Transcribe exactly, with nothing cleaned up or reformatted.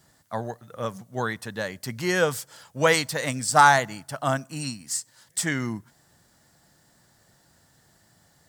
of worry today, to give way to anxiety, to unease, to